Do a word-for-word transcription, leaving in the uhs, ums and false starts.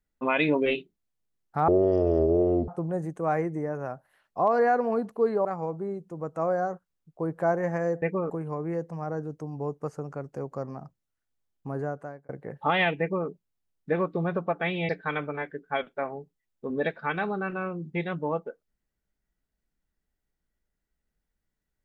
हमारी हो गई। हाँ, तुमने जितवा ही दिया था। और यार मोहित, कोई और हॉबी तो बताओ यार। कोई कार्य है, देखो। कोई हॉबी है तुम्हारा जो तुम बहुत पसंद करते हो करना, मजा आता है करके? हाँ यार देखो। देखो तुम्हें तो पता ही है खाना बना के खाता हूँ। तो मेरा खाना बनाना भी ना बहुत